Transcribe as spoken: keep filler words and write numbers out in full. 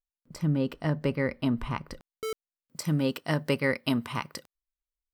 to make a bigger impact, to make a bigger impact.